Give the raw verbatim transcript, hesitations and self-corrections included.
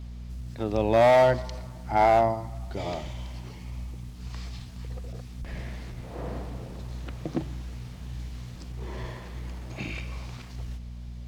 to the Lord our God.